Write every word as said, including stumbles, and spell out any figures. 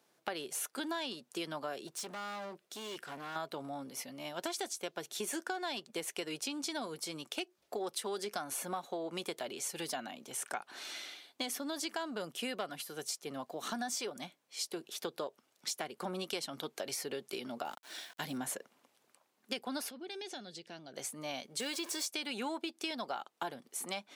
ぱり少ないっていうのが一番大きいかなと思うんですよね。私たちってやっぱり気づかないですけど、一日のうちに結構長時間スマホを見てたりするじゃないですか。でその時間分キューバの人たちっていうのはこう話をね人としたりコミュニケーションを取ったりするっていうのがあります。でこのソブレメザの時間がですね充実している曜日っていうのがあるんですね。